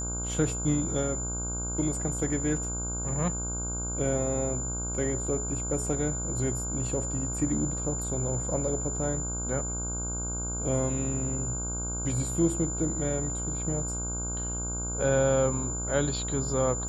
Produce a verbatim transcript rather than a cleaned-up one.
schlechten äh, Bundeskanzler gewählt. Mhm. Äh, da gibt es deutlich bessere, also jetzt nicht auf die C D U betrachtet, sondern auf andere Parteien. Ja. Ähm, wie siehst du es mit dem äh, mit Friedrich Merz? Ähm, ehrlich gesagt,